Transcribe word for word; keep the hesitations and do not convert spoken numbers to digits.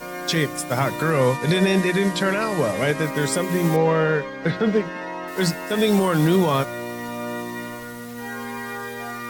chicks, the hot girl, it didn't it didn't turn out well, right? That there's something more, there's something, there's something more nuanced